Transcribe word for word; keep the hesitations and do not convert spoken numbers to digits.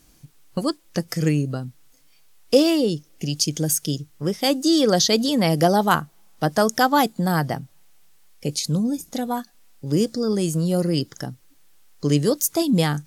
Вот так рыба. «Эй!» — кричит Ласкирь. «Выходи, лошадиная голова! Потолковать надо!» Качнулась трава, выплыла из нее рыбка. Плывет стаймя,